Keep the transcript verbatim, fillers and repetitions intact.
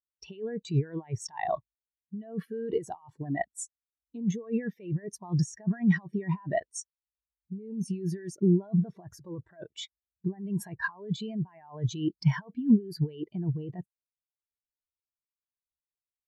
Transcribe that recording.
tailored to your lifestyle. No food is off limits. Enjoy your favorites while discovering healthier habits. Noom's users love the flexible approach, blending psychology and biology to help you lose weight in a way that's